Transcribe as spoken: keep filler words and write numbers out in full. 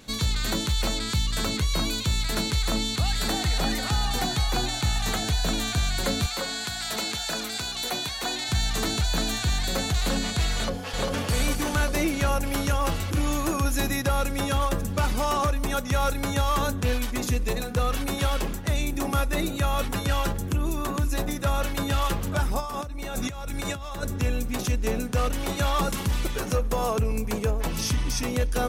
یار میاد دل پیش دلدار میاد، عید اومده یار میاد، روز دیدار میاد، بهار میاد یار میاد، دل پیش دلدار میاد، بذار بارون بیاد، شیشه غم